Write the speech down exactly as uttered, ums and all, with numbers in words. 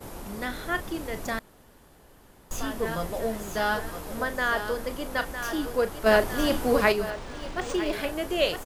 ꯅꯍꯥꯛꯀꯤ ꯅꯆꯥ ꯁꯤꯒꯨꯝꯕ ꯃꯑꯣꯡꯗ ꯃꯅꯥꯇꯣꯟꯗꯒꯤ ꯅꯞꯊꯤ ꯀꯣꯠꯄ ꯂꯦꯞꯄꯨ ꯍꯥꯏꯌꯨ꯫ ꯃꯁꯤ ꯍꯩꯅꯗꯦ꯫